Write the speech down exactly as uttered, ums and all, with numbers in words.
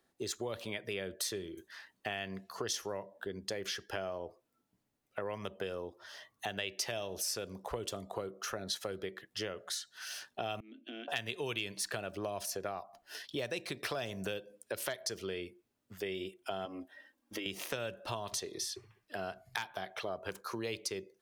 is working at the O two, and Chris Rock and Dave Chappelle are on the bill, and they tell some quote-unquote transphobic jokes. Um, and the audience kind of laughs it up. Yeah, they could claim that effectively the um, the third parties uh, at that club have created